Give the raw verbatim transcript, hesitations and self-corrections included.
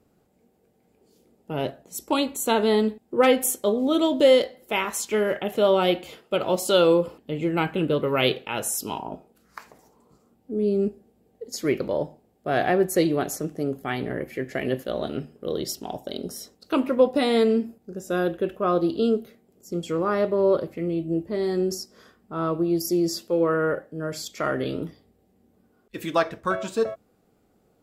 But this point seven writes a little bit faster, I feel like, but also you're not going to be able to write as small. I mean, it's readable, but I would say you want something finer if you're trying to fill in really small things. It's a comfortable pen, like I said, good quality ink, seems reliable if you're needing pens. Uh, we use these for nurse charting. If you'd like to purchase it,